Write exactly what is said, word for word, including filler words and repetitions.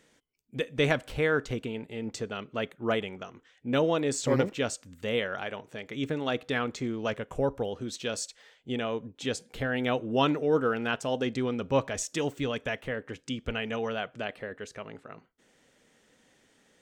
th- they have care taken into them, like writing them. No one is sort mm-hmm. of just there, I don't think. Even like down to like a corporal who's just, you know, just carrying out one order and that's all they do in the book. I still feel like that character's deep and I know where that, that character's coming from.